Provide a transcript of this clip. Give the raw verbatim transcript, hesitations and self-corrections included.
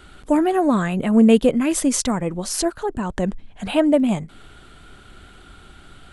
Form in a line, and when they get nicely started, we'll circle about them and hem them in.